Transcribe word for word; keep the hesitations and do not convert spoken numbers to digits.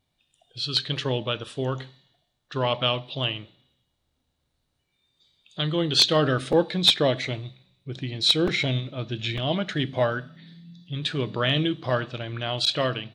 This is controlled by the fork dropout plane. I'm going to start our fork construction with the insertion of the geometry part into a brand new part that I'm now starting.